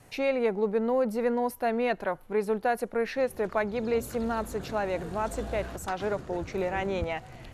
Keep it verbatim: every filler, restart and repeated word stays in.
Ущелье глубиной девяносто метров. В результате происшествия погибли семнадцать человек, двадцать пять пассажиров получили ранения.